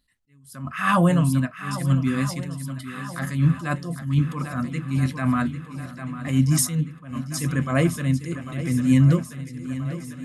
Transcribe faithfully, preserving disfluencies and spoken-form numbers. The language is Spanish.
Le gusta ma ah, bueno, mira, ah, se me olvidó decir, se me olvidó decir, acá hay un plato muy importante que es el tamal. Ahí dicen, bueno, se prepara diferente dependiendo dependiendo